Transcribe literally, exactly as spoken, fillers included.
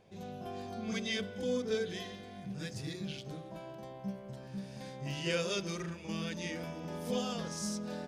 Мне подали надежду, я одурманил вас